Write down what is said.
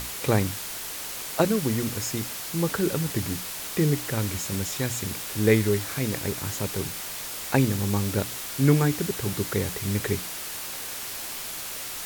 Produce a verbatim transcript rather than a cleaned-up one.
Client: "ꯑꯅꯧꯕ ꯌꯨꯝ ꯑꯁꯤ ꯃꯈꯜ ꯑꯃꯠꯇꯒꯤ ꯇꯤꯜ-ꯀꯥꯡꯒꯤ ꯁꯃꯁ꯭ꯌꯥꯁꯤꯡ ꯂꯩꯔꯣꯏ ꯍꯥꯏꯅ ꯑꯩ ꯑꯥꯁꯥ ꯇꯧꯏ꯫ ꯑꯩꯅ ꯃꯃꯥꯡꯗ ꯅꯨꯡꯉꯥꯏꯇꯕ ꯊꯧꯗꯣꯛ ꯀꯌꯥ ꯊꯦꯡꯅꯈ꯭ꯔꯦ꯫"